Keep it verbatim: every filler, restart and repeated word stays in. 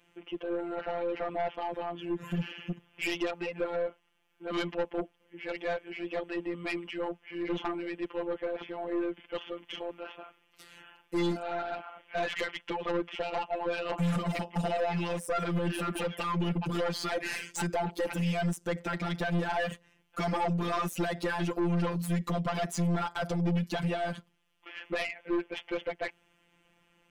Petite heure, j'en ai assez entendu. J'ai gardé le, le même propos. J'ai regardé, j'ai gardé les mêmes jokes. J'ai juste enlevé des provocations et les personnes qui sont de la salle. Et euh, est-ce que Victor ça va être différent? On verra. On lance ça le vingt-sept septembre prochain. C'est ton quatrième spectacle en carrière. Comment on brasse la cage aujourd'hui comparativement à ton début de carrière? Ben, le, le spectacle